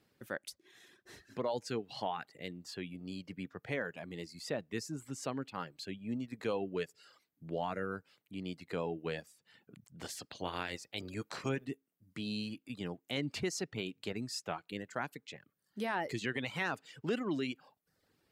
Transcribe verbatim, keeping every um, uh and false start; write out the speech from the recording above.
Revert. But also hot, and so you need to be prepared. I mean, as you said, this is the summertime, so you need to go with water, you need to go with the supplies, and you could be, you know, anticipate getting stuck in a traffic jam. Yeah. Because you're going to have literally